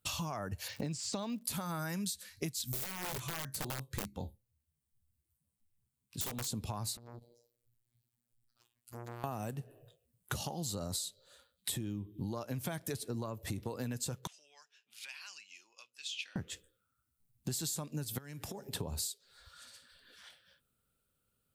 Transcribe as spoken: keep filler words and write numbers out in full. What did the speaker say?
hard. And sometimes it's very hard to love people. It's almost impossible. God calls us to love. In fact, it's love people, and it's a core value of this church. This is something that's very important to us.